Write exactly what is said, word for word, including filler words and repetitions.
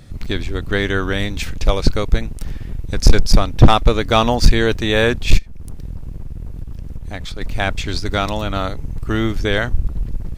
gives you a greater range for telescoping. It sits on top of the gunnels here at the edge. Actually captures the gunnel in a groove there.